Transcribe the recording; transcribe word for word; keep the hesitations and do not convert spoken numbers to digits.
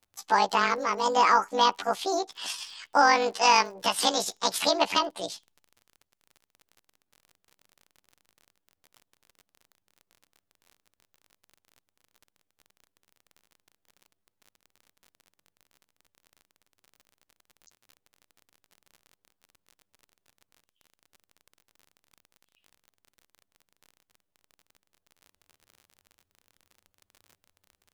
Beute haben, am Ende auch mehr Profit. Und ähm, das finde ich extrem befremdlich.